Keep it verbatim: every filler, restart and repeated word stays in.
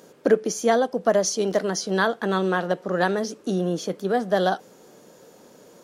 Propiciar la cooperació internacional en el marc de programes i iniciatives de la